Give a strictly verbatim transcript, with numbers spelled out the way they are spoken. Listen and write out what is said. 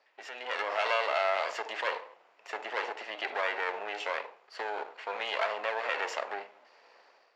recently had a halal uh, certified certified certificate by the Muis, right? So for me, I never had the Subway.